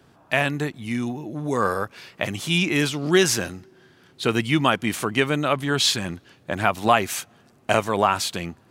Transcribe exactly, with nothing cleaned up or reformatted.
And you were, and he is risen so that you might be forgiven of your sin and have life everlasting